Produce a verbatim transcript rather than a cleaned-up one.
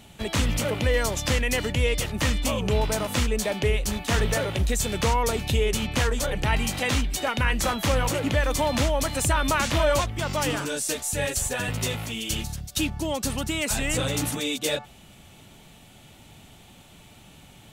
The kill to the players, training every day, getting filthy. No better feeling than baiting Kerry, better than kissing a girl like Katy Perry and Paddy Kelly. That man's on fire. You better come home with the Sam Maguire. Up your fire. Through the success and defeat, keep going, cause we're this. At times we get